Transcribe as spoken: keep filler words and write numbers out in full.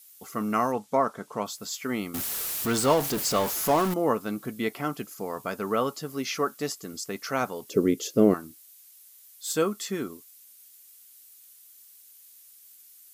from gnarled bark across the stream resolved itself far more than could be accounted for by the relatively short distance they traveled to reach Thorn. So, too,